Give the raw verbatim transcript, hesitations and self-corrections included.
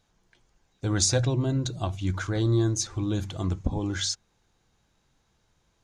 The resettlement of Ukrainians who lived on the Polish side.